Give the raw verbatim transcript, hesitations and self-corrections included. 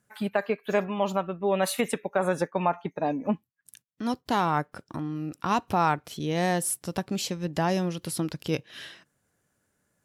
takie, które można by było na świecie pokazać jako marki premium. No tak, um, Apart jest, to tak mi się wydają, że to są takie